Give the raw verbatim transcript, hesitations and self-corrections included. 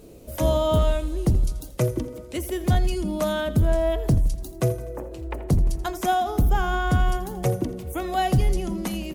For me, this is my new address. I'm so far from where you knew me